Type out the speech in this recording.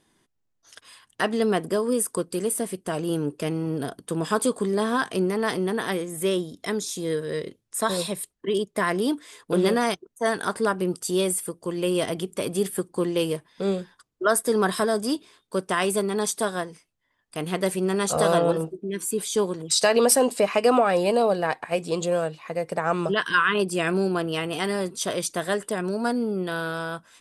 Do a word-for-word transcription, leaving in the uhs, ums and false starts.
قبل ما اتجوز كنت لسه في التعليم، كان طموحاتي كلها ان انا ان انا ازاي امشي مم. صح في طريق التعليم، وان مهم. انا مثلا اطلع بامتياز في الكلية، اجيب تقدير في الكلية. مم. خلصت المرحلة دي، كنت عايزة ان انا اشتغل. كان هدفي ان انا اشتغل اه، واثبت نفسي في شغلي. تشتغلي مثلا في حاجة معينة ولا عادي ان جنرال حاجة كده عامة؟ لا عادي عموما، يعني انا ش- اشتغلت عموما. آه،